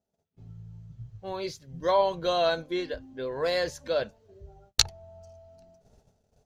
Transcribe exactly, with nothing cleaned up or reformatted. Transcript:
Who is the brown girl with the red skirt?